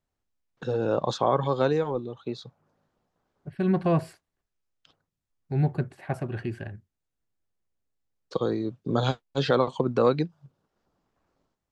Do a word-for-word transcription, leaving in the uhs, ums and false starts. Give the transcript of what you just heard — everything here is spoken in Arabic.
آه، أسعارها غالية ولا رخيصة؟ في المتوسط، وممكن تتحسب رخيصة يعني. طيب ملهاش علاقة بالدواجن؟